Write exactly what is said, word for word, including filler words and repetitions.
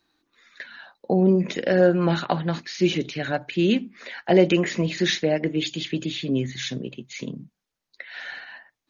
und äh, mache auch noch Psychotherapie, allerdings nicht so schwergewichtig wie die chinesische Medizin.